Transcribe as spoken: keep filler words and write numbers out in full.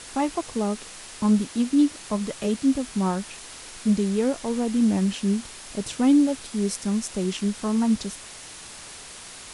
Five o'clock on the evening of the eighteenth of March, in the year already mentioned, a train left Euston Station for Manchester.